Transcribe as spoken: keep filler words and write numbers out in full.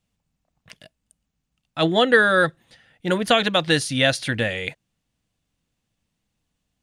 I wonder, you know, we talked about this yesterday.